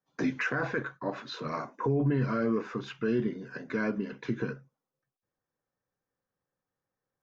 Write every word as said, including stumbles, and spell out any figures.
The traffic officer pulled me over for speeding and gave me a ticket.